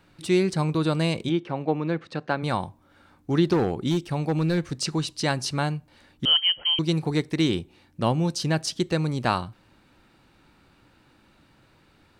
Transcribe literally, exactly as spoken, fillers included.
일주일 정도 전에 이 경고문을 붙였다며 우리도 이 경고문을 붙이고 싶지 않지만 외국인 고객들이 너무 지나치기 때문이다.